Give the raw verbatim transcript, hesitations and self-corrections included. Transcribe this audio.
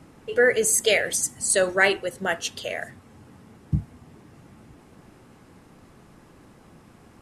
Paper is scarce, so write with much care.